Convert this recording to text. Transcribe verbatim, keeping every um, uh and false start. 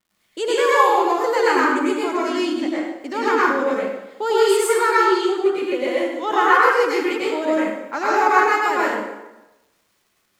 இனிமே உன் முகத்தை நான் முடிக்க போறதே இல்லை. இதோ நான் போறேன். போய் சிவகாமி கூட்டிட்டு ஒரு ராஜ்யத்தை விட்டு போறேன். அதாவது வராங்க பாரு.